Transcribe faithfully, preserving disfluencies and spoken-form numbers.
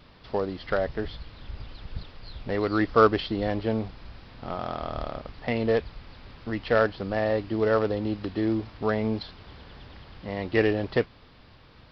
for these tractors. They would refurbish the engine, uh, paint it, recharge the mag, do whatever they need to do, rings, and get it in tip